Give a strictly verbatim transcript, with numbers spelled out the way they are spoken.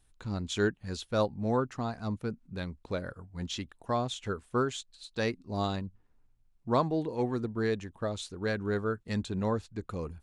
concert has felt more triumphant than Claire when she crossed her first state line, rumbled over the bridge across the Red River into North Dakota.